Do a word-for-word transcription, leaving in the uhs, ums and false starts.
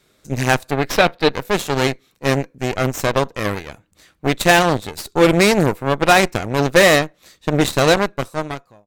and have to accept it officially in the unsettled area. We challenge this. Urminu from a Braita, Milveh, Shemishalemet B'chol Makom.